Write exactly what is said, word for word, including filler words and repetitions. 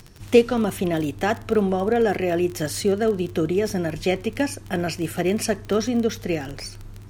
Té com a finalitat promoure la realització d'auditories energètiques en els diferents sectors industrials.